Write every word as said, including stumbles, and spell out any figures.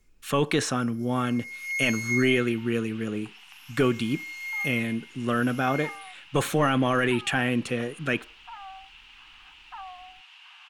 focus on one and really, really, really go deep and learn about it before I'm already trying to like